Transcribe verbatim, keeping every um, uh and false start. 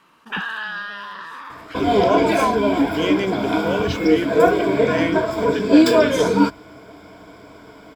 Gaining the Polish people thanks to the